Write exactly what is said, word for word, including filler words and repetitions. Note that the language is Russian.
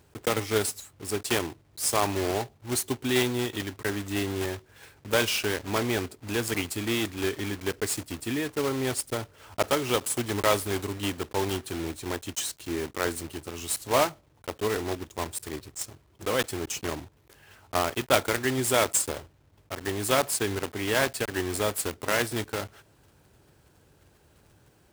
торжеств, затем само выступление или проведение, дальше момент для зрителей для, или для посетителей этого места, а также обсудим разные другие дополнительные тематические праздники и торжества, которые могут вам встретиться. Давайте начнем. Итак, организация. Организация мероприятия, организация праздника.